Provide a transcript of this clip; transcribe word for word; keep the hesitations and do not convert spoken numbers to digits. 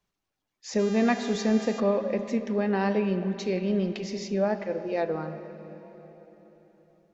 Zeudenak zuzentzeko ez zituen ahalegin gutxi egin Inkisizioak Erdi Aroan.